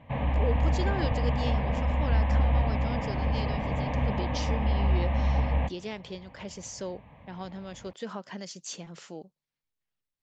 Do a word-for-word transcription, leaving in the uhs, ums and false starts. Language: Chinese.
我不知道有这个电影，我是后来看完《伪装者》的那段时间，特别痴迷于谍战片，就开始搜，然后他们说最好看的是《潜伏》。